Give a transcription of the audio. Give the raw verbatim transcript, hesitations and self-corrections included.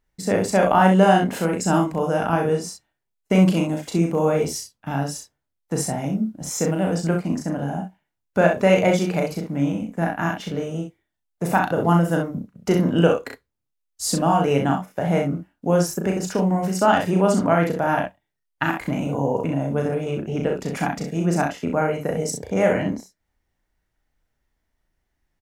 So, so I learned, for example, that I was thinking of two boys as the same, as similar, as looking similar, but they educated me that actually the fact that one of them didn't look Somali enough for him was the biggest trauma of his life. He wasn't worried about acne or, you know, whether he, he looked attractive. He was actually worried that his appearance